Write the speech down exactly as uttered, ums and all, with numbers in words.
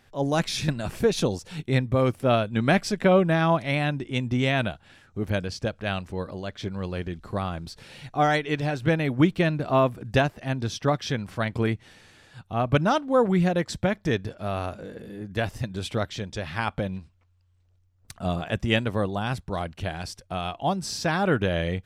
election officials in both uh, New Mexico now and Indiana who've had to step down for election-related crimes. All right, it has been a weekend of death and destruction, frankly, uh, but not where we had expected uh, death and destruction to happen uh, at the end of our last broadcast. Uh, on Saturday,